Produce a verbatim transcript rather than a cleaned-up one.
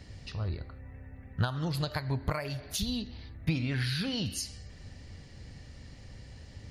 человека. Нам нужно как бы пройти, пережить